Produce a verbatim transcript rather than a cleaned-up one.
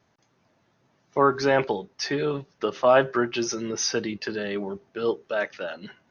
For example, two of the five bridges in the city today were built back then.